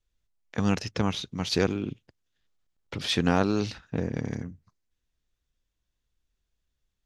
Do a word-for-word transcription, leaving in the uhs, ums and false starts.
Es un artista mar- marcial profesional. eh,